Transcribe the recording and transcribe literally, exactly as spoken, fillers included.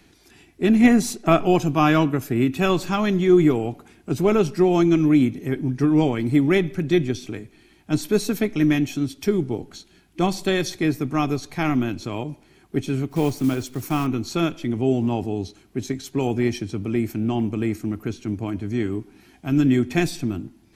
In his uh, autobiography, he tells how in New York, as well as drawing and read, uh, drawing, he read prodigiously, and specifically mentions two books, Dostoevsky's The Brothers Karamazov, which is, of course, the most profound and searching of all novels which explore the issues of belief and non-belief from a Christian point of view, and the New Testament.